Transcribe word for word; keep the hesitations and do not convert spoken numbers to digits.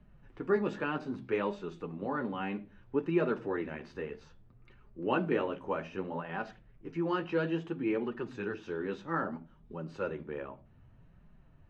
to bring Wisconsin's bail system more in line with the other forty-nine states. One ballot question will ask if you want judges to be able to consider serious harm when setting bail.